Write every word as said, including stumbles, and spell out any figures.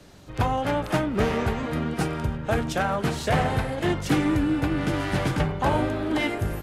All of her moves, her childish attitude.